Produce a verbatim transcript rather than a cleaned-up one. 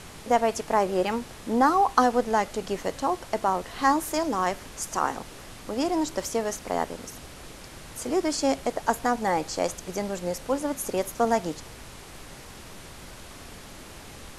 Давайте проверим. Now I would like to give a talk about healthy lifestyle. Уверена, что все вы справились. Следующее – это основная часть, где нужно использовать средства логики.